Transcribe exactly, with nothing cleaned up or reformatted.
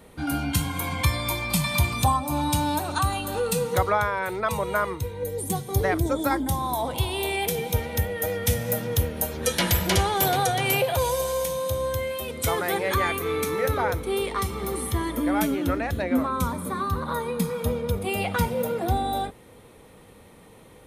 Gặp loa năm một năm đẹp xuất sắc. Sau này nghe nhạc thì miễn bàn. Các bác nhìn nó nét này các bạn.